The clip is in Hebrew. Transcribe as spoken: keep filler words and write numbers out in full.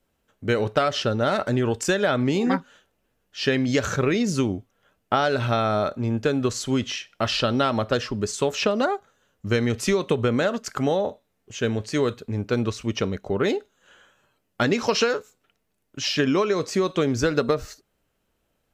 באותה השנה, אני רוצה להאמין מה? שהם יכריזו על הנינטנדו סוויץ' השנה, מתישהו בסוף שנה, והם יוציאו אותו במרץ, כמו שהם הוציאו את נינטנדו סוויץ' המקורי. אני חושב שלא להוציא אותו עם זלדה ברת'